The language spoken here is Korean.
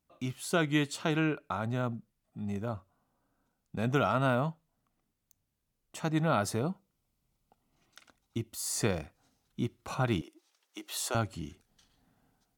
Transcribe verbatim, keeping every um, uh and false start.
잎사귀의 차이를 아냐입니다. 낸들 아나요? 차디는 아세요? 잎새, 이파리, 잎사귀.